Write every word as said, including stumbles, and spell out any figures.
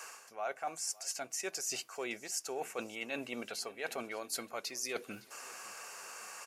Des Wahlkampfs distanzierte sich Koivisto von jenen, die mit der Sowjetunion sympathisierten.